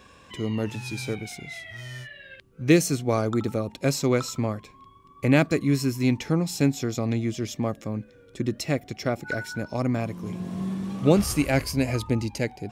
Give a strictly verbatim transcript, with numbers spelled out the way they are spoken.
to emergency services. This is why we developed S O S Smart, an app that uses the internal sensors on the user's smartphone to detect a traffic accident automatically. Once the accident has been detected,